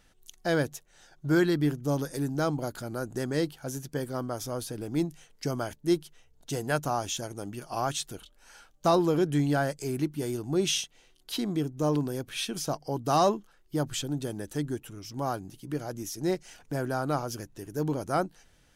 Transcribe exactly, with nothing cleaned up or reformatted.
Evet, böyle bir dalı elinden bırakana demek Hazreti Peygamber sallallahu aleyhi ve sellemin cömertlik cennet ağaçlarından bir ağaçtır. Dalları dünyaya eğilip yayılmış, kim bir dalına yapışırsa o dal yapışanı cennete götürür. Malindeki bir hadisini Mevlana Hazretleri de buradan